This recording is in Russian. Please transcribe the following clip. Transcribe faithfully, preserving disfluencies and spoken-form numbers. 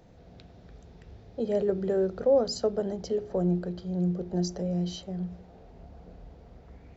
я люблю игру особо на телефоне какие нибудь настоящие